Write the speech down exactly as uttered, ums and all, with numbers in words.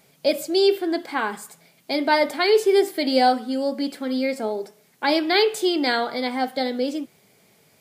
It's me from the past, and by the time you see this video, he will be twenty years old. I am nineteen now, and I have done amazing